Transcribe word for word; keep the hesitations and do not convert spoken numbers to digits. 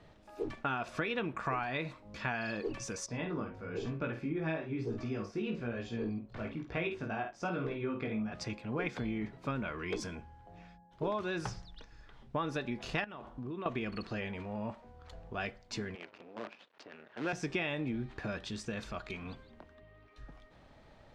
Uh, Freedom Cry has a standalone version, but if you had used the D L C version, like you paid for that, suddenly you're getting that taken away from you for no reason. Well, there's ones that you cannot, will not be able to play anymore, like Tyranny of King Washington, unless again you purchase their fucking